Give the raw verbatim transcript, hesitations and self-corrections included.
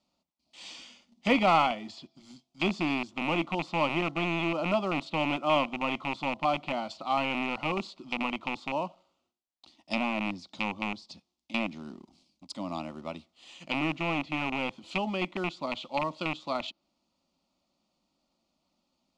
Hey guys, this is the Mighty Coleslaw here, bringing you another installment of the Mighty Coleslaw podcast. I am your host, the Mighty Coleslaw. And I'm his co-host, Andrew. What's going on, everybody? And we're joined here with filmmaker slash author slash